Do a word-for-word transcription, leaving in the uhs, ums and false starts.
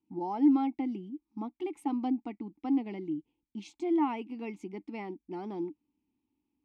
ವಾಲ್ಮಾರ್ಟಲ್ಲಿ ಮಕ್ಳಿಗೆ ಸಂಬಂಧಪಟ್ಟ ಉತ್ಪನ್ನಗಳಲ್ಲಿ ಇಷ್ಟೆಲ್ಲ ಆಯ್ಕೆಗಳು ಸಿಗತ್ವೆ ಅಂತ ನಾನು ಅನ್